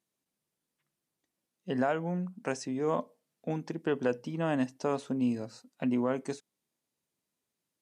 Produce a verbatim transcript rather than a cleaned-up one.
El álbum recibió un triple platino en Estados Unidos, al igual que su predecesor.